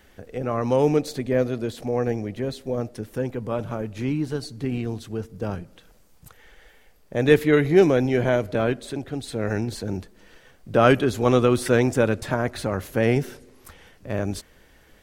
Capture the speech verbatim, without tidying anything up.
In our moments together this morning, we just want to think about how Jesus deals with doubt. And if you're human, you have doubts and concerns, and doubt is one of those things that attacks our faith. And